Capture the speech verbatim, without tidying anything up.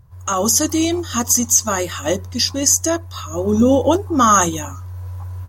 Außerdem hat sie zwei Halbgeschwister Paulo und Maja.